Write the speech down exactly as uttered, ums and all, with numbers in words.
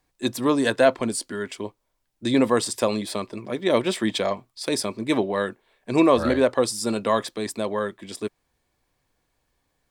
it's really, at that point, it's spiritual. The universe is telling you something. Like, yo, just reach out. Say something. Give a word. And who knows, right. maybe that person's in a dark space and that word could just live.